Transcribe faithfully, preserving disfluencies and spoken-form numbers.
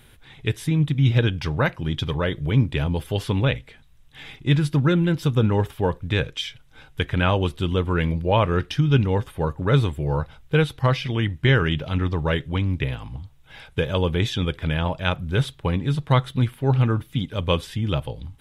It seemed to be headed directly to the right wing dam of Folsom Lake. It is the remnants of the North Fork ditch. The canal was delivering water to the North Fork Reservoir that is partially buried under the right wing dam. The elevation of the canal at this point is approximately four hundred feet above sea level.